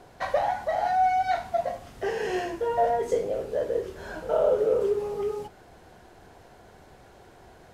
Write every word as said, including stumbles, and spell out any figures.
Senyum,